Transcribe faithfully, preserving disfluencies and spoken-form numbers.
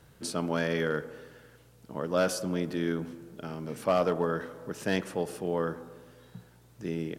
in some way or or less than we do. Um, but Father, we're we're thankful for the